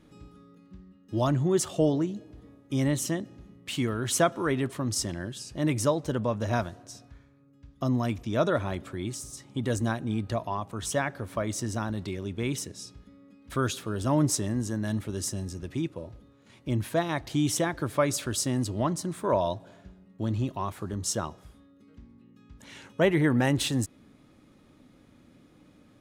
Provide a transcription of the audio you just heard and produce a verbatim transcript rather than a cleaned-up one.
One who is holy, innocent, pure, separated from sinners, and exalted above the heavens. Unlike the other high priests, he does not need to offer sacrifices on a daily basis, first for his own sins and then for the sins of the people. In fact, he sacrificed for sins once and for all when he offered himself. Writer here mentions